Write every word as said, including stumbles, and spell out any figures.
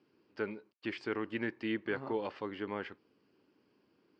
ten těžce rodinný typ, jako a fakt, že máš